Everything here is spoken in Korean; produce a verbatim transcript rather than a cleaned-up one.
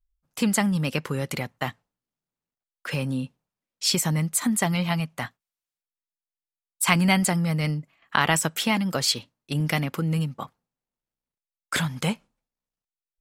팀장님에게 보여드렸다. 괜히 시선은 천장을 향했다. 잔인한 장면은 알아서 피하는 것이 인간의 본능인 법. 그런데